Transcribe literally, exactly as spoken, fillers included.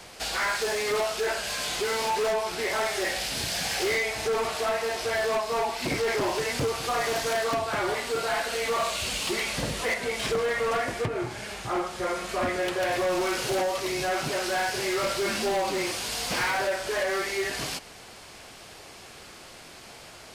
Anthony Rogers, two blows behind it. Into Simon Bedrock, no, she wriggles. Into Simon Bedrock now, into Anthony Rogers. He's sticking to him right through. Out comes Simon Bedrock with fourteen, out comes Anthony Rogers with fourteen. Adam, there he is.